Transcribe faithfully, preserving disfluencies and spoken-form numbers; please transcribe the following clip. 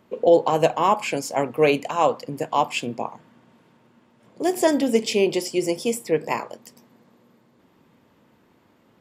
All other options are grayed out in the option bar. Let's undo the changes using History palette.